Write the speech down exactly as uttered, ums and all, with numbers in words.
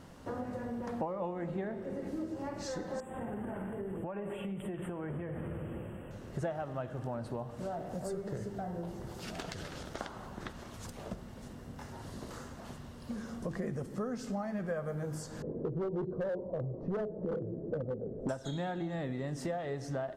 Or over here? What if she sits over here? Because I have a microphone as well. Right, that's okay. Okay, the first line of evidence is what we call objective evidence. La primera línea de evidencia es la